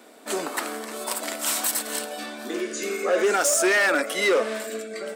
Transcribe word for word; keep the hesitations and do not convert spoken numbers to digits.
Vai ver na cena aqui, ó.